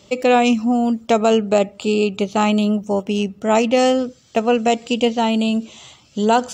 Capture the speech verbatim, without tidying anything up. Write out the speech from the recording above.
लेकर आई हूँ double bed की डिज़ाइनिंग, वो भी ब्राइडल डबल बेड की डिज़ाइनिंग। लग्स